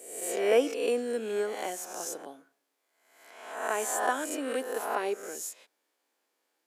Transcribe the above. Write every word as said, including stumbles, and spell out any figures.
late in the meal as possible. By starting with the fibers,